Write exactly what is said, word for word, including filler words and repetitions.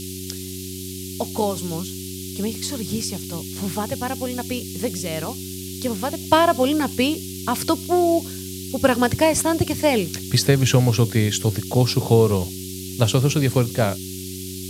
ο κόσμος, και με έχει εξοργήσει αυτό, φοβάται πάρα πολύ να πει δεν ξέρω και φοβάται πάρα πολύ να πει αυτό που, που πραγματικά αισθάνεται και θέλει. Πιστεύεις όμως ότι στο δικό σου χώρο, να σου το θέσω διαφορετικά,